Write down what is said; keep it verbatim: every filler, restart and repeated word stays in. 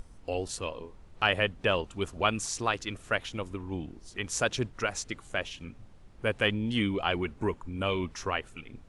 Also, I had dealt with one slight infraction of the rules in such a drastic fashion that they knew I would brook no trifling.